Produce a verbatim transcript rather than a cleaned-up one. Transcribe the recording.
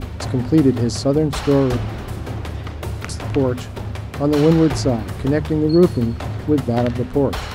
has completed his southern story porch on the windward side, connecting the roofing with that of the porch.